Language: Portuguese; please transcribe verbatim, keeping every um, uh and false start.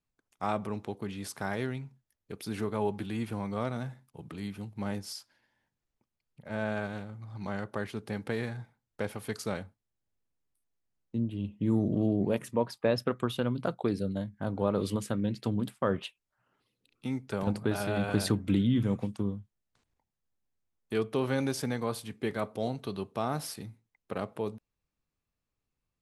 abro um pouco de Skyrim. Eu preciso jogar o Oblivion agora, né? Oblivion, mas é, a maior parte do tempo é Path of Exile. Entendi. E o, o Xbox Pass proporciona muita coisa, né? Agora os lançamentos estão muito fortes. Então, Tanto com esse, com esse é, Oblivion quanto. eu tô vendo esse negócio de pegar ponto do passe pra poder